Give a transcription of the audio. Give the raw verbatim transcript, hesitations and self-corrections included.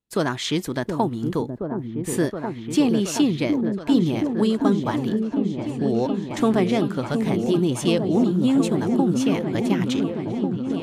做到十足的透明度。四、建立信任，避免微观管理。五、充分认可和肯定那些无名英雄的贡献和价值。